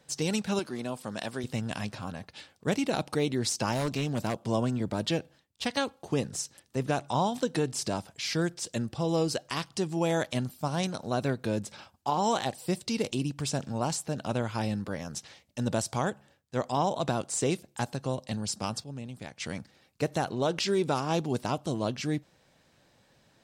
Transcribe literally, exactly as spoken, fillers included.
It's Danny Pellegrino from Everything Iconic. Ready to upgrade your style game without blowing your budget? Check out Quince. They've got all the good stuff, shirts and polos, activewear, and fine leather goods, all at fifty to eighty percent less than other high-end brands. And the best part? They're all about safe, ethical, and responsible manufacturing. Get that luxury vibe without the luxury.